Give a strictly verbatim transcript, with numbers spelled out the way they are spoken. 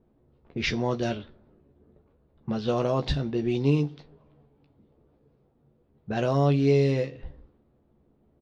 که شما در مزارات هم ببینید، برای